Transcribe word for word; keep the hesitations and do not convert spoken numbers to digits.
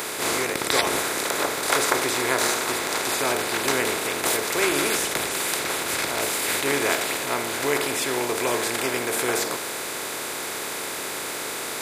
unit gone just because you haven't decided to do anything. So please uh, do that. I'm working through all the blogs and giving the first